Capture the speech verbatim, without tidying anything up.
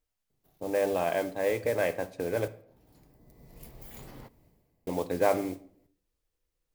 Cho nên là em thấy cái này thật sự rất là một thời gian